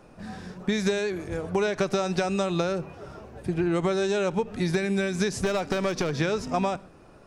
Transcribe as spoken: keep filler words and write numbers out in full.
Biz de buraya katılan canlarla röportajlar yapıp izlenimlerinizi sizlere aktarmaya çalışacağız. Ama